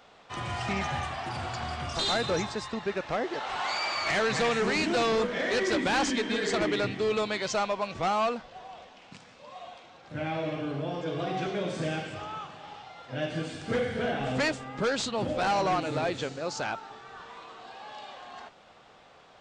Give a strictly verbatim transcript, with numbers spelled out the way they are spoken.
Keep Fajardo, he's just too big a target. Arizona Reed though gets a basket dito sa kabilang dulo. May kasama pang foul. Foul number one, Elijah Millsap. That's his fifth foul. Fifth personal foul on Elijah Millsap.